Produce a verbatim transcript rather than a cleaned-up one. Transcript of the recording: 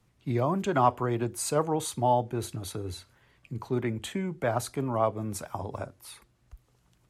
He owned and operated several small businesses, including two Baskin-Robbins outlets.